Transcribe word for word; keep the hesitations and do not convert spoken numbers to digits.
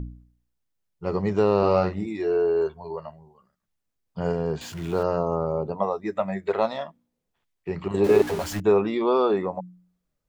La comida aquí es muy buena, muy buena. Es la llamada dieta mediterránea, que incluye aceite de oliva y como